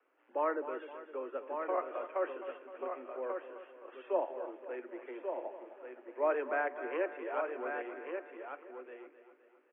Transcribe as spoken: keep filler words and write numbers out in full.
Barnabas goes up to Tar- uh, Tarsus looking for Saul, who later became Saul. He brought him back to Antioch, where they, Antioch, where they